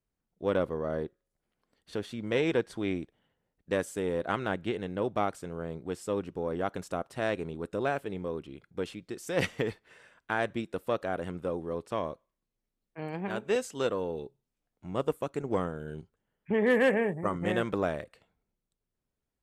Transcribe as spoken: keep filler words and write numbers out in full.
whatever, right? So she made a tweet that said, I'm not getting in no boxing ring with Soulja Boy. Y'all can stop tagging me, with the laughing emoji. But she did said, I'd beat the fuck out of him, though, real talk. Mm-hmm. Now, this little motherfucking worm from Men in Black